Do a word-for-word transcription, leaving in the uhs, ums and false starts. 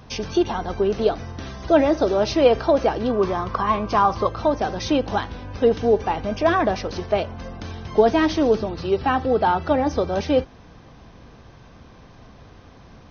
十七条的规定，个人所得税扣缴义务人可按照所扣缴的税款退付百分之二的手续费。国家税务总局发布的个人所得税